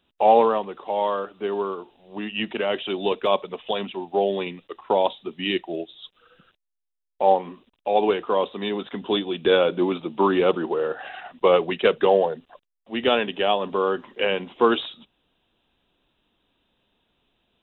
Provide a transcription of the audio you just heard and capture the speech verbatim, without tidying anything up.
all around the car. There were we, you could actually look up, and the flames were rolling across the vehicles, on all the way across. I mean, it was completely dead. There was debris everywhere, but we kept going. We got into Gatlinburg, and first